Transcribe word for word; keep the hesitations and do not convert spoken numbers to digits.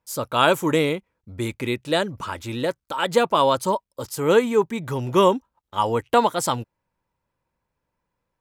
सकाळफुडें बेकरेंतल्यान भाजिल्ल्या ताज्या पावाचो अचळय येवपी घमघम आवडटा म्हाका सामको.